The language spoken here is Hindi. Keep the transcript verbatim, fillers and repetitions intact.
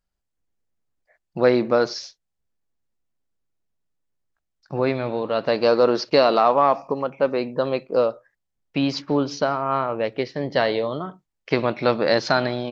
वही बस, वही मैं बोल रहा था कि अगर उसके अलावा आपको मतलब एकदम एक पीसफुल सा वैकेशन चाहिए हो ना, कि मतलब ऐसा नहीं है